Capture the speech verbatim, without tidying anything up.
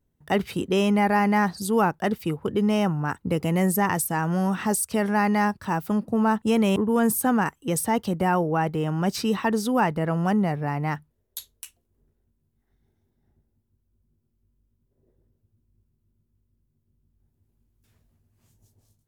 ƙarfe ɗaya na rana zuwa ƙarfe huɗu na yamma. Daga nan za a samu hasken rana kafin kuma yanayin ruwan sama ya sake dawowa da yammaci har zuwa daren wannan rana.